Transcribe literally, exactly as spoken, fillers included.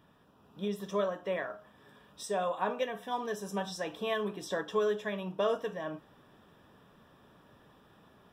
use the toilet there. So I'm going to film this as much as I can. We can start toilet training both of them.